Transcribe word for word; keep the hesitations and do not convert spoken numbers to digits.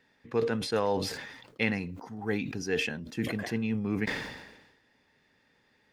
put themselves in a great position to continue moving